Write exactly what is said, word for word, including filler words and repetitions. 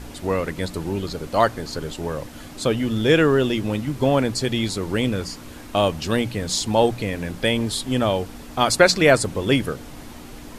this world, against the rulers of the darkness of this world. So you literally, when you going into these arenas of drinking, smoking, and things, you know, uh, especially as a believer,